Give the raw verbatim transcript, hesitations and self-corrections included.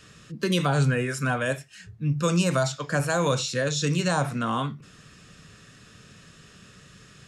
To nieważne jest nawet, ponieważ okazało się, że niedawno